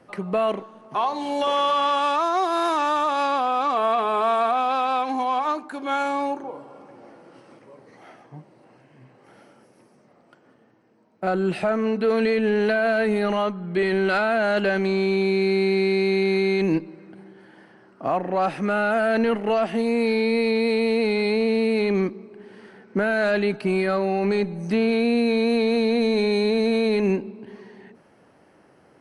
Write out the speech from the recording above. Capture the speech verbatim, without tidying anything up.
أكبر الله أكبر الحمد لله رب العالمين الرحمن الرحيم مالك يوم الدين